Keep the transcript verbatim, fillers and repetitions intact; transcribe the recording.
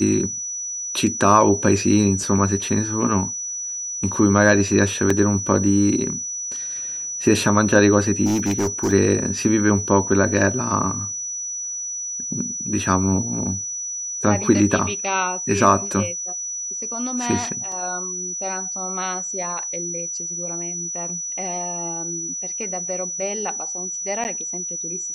città o paesini, insomma, se ce ne sono, in cui magari si riesce a vedere un po' di... si riesce a mangiare cose tipiche oppure si vive un po' quella che è la, diciamo, La vita tranquillità. tipica, sì, Esatto, pugliese. Secondo sì, me, sì. ehm, per antonomasia è Lecce sicuramente, ehm, perché è davvero bella, basta considerare che sempre i turisti